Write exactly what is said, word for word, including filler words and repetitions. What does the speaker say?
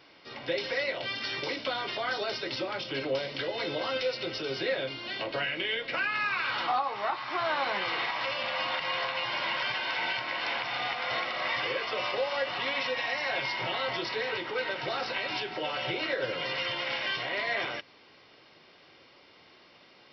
They failed. We found far less exhaustion when going long distances in a brand new car. All right. It's a Ford Fusion S. Comes with standard equipment plus engine block heater.